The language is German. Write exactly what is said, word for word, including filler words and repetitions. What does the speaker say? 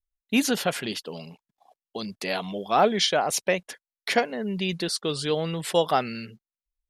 Diese Verpflichtung und der moralische Aspekt können die Diskussion voranbringen.